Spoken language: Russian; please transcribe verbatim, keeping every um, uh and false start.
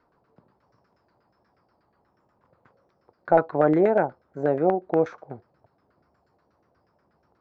Как Валера завел кошку.